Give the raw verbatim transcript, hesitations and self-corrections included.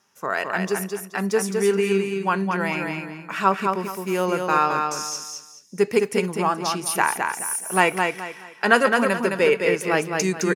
for it. I'm just, I'm just, I'm just really wondering how people feel about depicting raunchy sex. Like, like another point of debate is like, do